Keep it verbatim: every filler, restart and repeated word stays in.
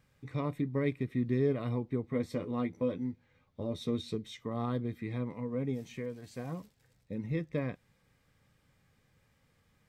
Coffee break. If you did, I hope you'll press that like button. Also subscribe if you haven't already, and share this out, and hit that